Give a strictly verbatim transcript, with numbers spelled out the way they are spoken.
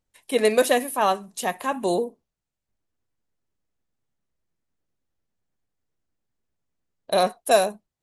Que nem meu chefe fala, te acabou. Ah, tá.